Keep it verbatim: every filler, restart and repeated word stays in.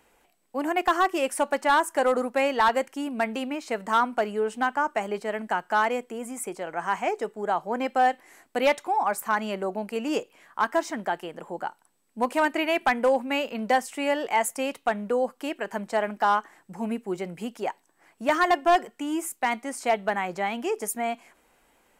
उन्होंने कहा कि एक सौ पचास करोड़ रुपए लागत की मंडी में शिवधाम परियोजना का पहले चरण का कार्य तेजी से चल रहा है, जो पूरा होने पर पर्यटकों और स्थानीय लोगों के लिए आकर्षण का केंद्र होगा। मुख्यमंत्री ने पंडोह में इंडस्ट्रियल एस्टेट पंडोह के प्रथम चरण का भूमि पूजन भी किया। यहां लगभग तीस पैंतीस शेड बनाए जाएंगे, जिसमें